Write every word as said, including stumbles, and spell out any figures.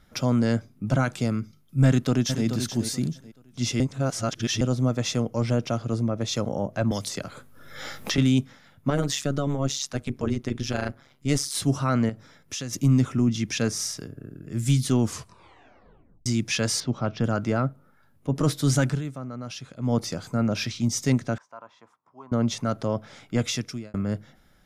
czony brakiem merytorycznej dyskusji. Dzisiaj rozmawia się o rzeczach, rozmawia się o emocjach. Czyli mając świadomość, taki polityk, że jest słuchany przez innych ludzi, przez widzów, przez słuchaczy radia, po prostu zagrywa na naszych emocjach, na naszych instynktach, stara się wpłynąć na to, jak się czujemy.